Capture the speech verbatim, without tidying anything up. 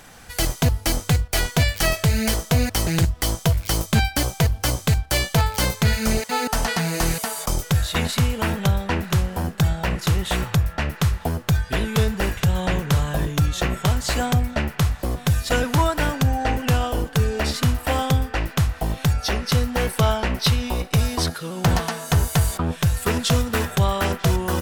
熙熙攘攘的大街上，远远地飘来一声花香，在我那无聊的心房，渐渐地泛起一丝渴望。风中的花朵